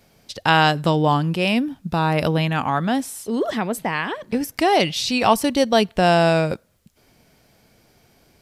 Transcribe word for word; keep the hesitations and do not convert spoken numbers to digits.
Uh, The Long Game by Elena Armas. Ooh, how was that? It was good. She also did like the